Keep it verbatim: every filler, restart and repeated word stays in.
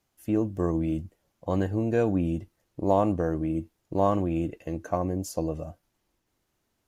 field burrweed, onehunga weed, lawn burrweed, lawnweed and common soliva.